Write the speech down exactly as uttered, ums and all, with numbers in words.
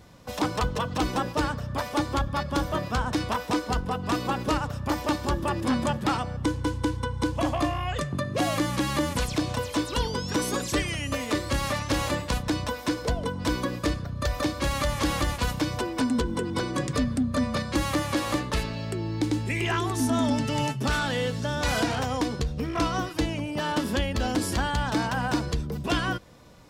E ao som do paredão, novinha vem dançar.